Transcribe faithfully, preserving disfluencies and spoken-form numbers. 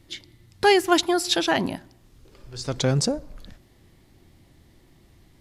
To jest właśnie ostrzeżenie. Wystarczające?